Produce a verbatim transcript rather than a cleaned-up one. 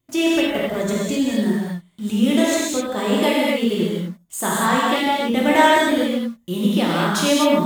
നിശ്ചയപ്പെട്ട പ്രൊജക്റ്റിൽ നിന്ന് ലീഡർഷിപ്പ് കൈകഴുകിയതിലും സഹായിക്കാൻ ഇടപെടാത്തതിലും എനിക്ക് ആക്ഷേപമുണ്ട്.